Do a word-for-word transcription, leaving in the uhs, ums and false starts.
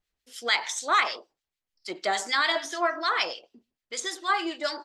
reflects light. So it does not absorb light. This is why you don't